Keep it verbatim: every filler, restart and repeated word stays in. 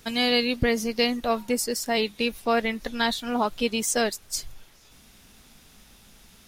Honorary President of the Society for International Hockey Research.